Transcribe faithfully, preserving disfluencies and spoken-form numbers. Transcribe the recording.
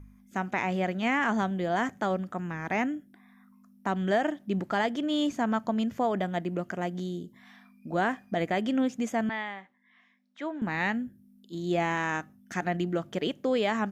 Sampai akhirnya alhamdulillah tahun kemarin Tumblr dibuka lagi nih sama Kominfo, udah gak diblokir lagi. Gue balik lagi nulis di sana. Cuman ya karena diblokir itu ya